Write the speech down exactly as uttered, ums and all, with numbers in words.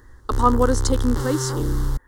upon what is taking place here.